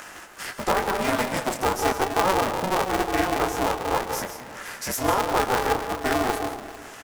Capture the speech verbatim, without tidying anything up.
Mutta aika mielenkiintoista on se, että Paavali kuvaa meille Eurian suottavaksi. Siis lampaita helppo teurastus